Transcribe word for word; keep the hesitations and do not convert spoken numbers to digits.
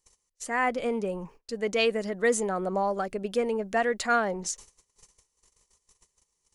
Sad ending to the day that had risen on them all like a beginning of better times.